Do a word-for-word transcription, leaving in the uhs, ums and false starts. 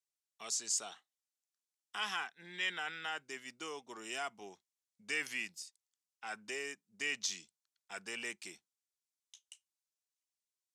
Ọsịsa. Aha nne na nna Davido gụrụ ya bụ David Adedeji Adeleke.